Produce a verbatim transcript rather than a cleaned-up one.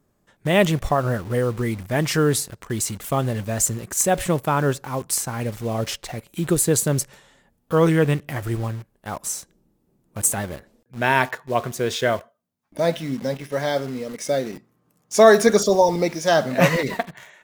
Managing partner at Rare Breed Ventures, a pre-seed fund that invests in exceptional founders outside of large tech ecosystems earlier than everyone else. Let's dive in. Mac, welcome to the show. Thank you. Thank you for having me. I'm excited. Sorry it took us so long to make this happen, but hey.